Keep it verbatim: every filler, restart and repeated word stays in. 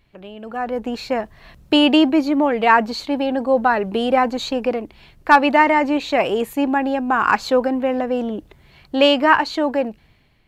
Renuka Ratheesh, P D Bijimol, Rajashree Venugopal, B Rajasekharan, Kavitha Rajesh, A C Maniyamma, Ashokan Vellavelil, Lekha Ashokan,